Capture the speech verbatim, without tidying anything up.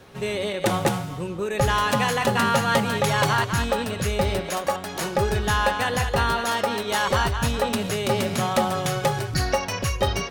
देबो घुंघुर लागल कांवरिया कीन देबो घुंघुर लागल कांवरिया कीन देबो।